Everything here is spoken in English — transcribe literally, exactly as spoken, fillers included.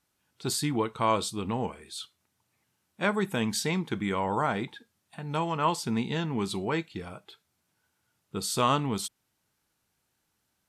to see what caused the noise. Everything seemed to be all right, and no one else in the inn was awake yet. The sun was